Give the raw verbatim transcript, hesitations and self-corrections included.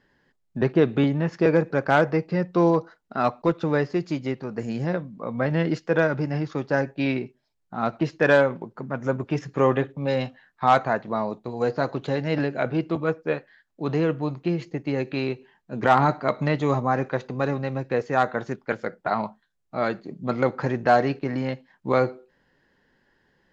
देखिए, बिजनेस के अगर प्रकार देखें तो आ, कुछ वैसी चीजें तो नहीं है। मैंने इस तरह अभी नहीं सोचा कि आ, किस तरह, मतलब किस प्रोडक्ट में हाथ आजमाऊं, तो वैसा कुछ है नहीं। लेकिन अभी तो बस उधेड़ बुन की स्थिति है कि ग्राहक अपने जो हमारे कस्टमर है उन्हें मैं कैसे आकर्षित कर सकता हूँ, आ, ज- मतलब खरीदारी के लिए। वह